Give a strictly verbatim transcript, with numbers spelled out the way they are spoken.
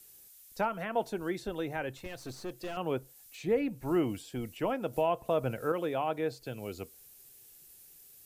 Tom Hamilton recently had a chance to sit down with Jay Bruce, who joined the ball club in early August and was a